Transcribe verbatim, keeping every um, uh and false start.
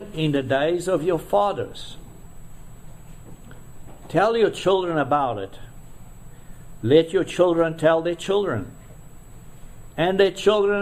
in the days of your fathers. Tell your children about it. Let your children tell their children, and their children